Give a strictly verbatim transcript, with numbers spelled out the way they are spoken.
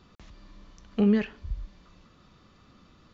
умер